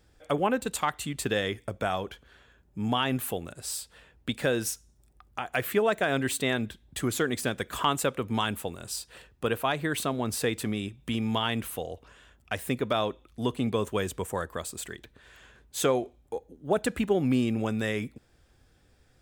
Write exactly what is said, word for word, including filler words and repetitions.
I wanted to talk to you today about mindfulness because I feel like I understand to a certain extent the concept of mindfulness. But if I hear someone say to me, be mindful, I think about looking both ways before I cross the street. So what do people mean when they